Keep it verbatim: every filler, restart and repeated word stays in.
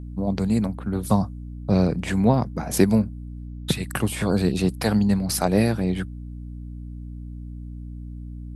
À un moment donné, donc le vingt euh, du mois, bah c'est bon. J'ai clôturé, j'ai j'ai terminé mon salaire et je